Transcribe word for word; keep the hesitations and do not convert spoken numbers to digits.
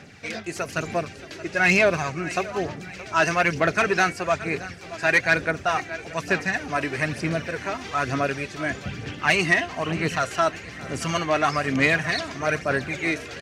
इस अवसर पर इतना ही। और हम सबको आज हमारे बड़खल विधानसभा के सारे कार्यकर्ता उपस्थित हैं। हमारी बहन सीमा त्रिखा आज हमारे बीच में आई हैं और उनके साथ साथ सुमन वाला हमारी मेयर हैं, हमारे पार्टी के